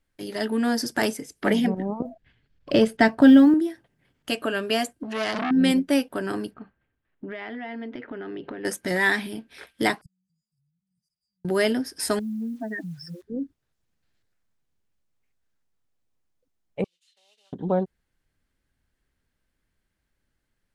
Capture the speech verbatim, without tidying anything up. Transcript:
ir a alguno de esos países. Por ejemplo, Ujú. está Colombia, que Colombia es realmente económico, real, realmente económico. El hospedaje, los vuelos son muy baratos. Ujú. Eh, Bueno,